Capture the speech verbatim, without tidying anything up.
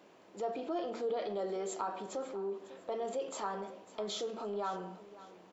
The people included in the list are Peter Fu, Benedict Tan, and Soon Peng Yam.